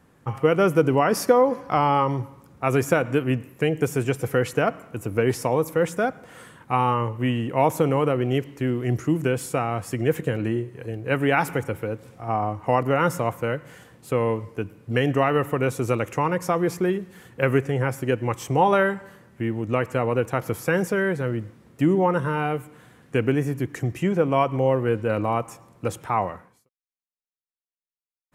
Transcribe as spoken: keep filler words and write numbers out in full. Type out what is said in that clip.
Where does the device go? Um, as I said, we think this is just the first step. It's a very solid first step. Uh, we also know that we need to improve this uh, significantly in every aspect of it, uh, hardware and software. So the main driver for this is electronics, obviously. Everything has to get much smaller. We would like to have other types of sensors, and we do want to have the ability to compute a lot more with a lot less power.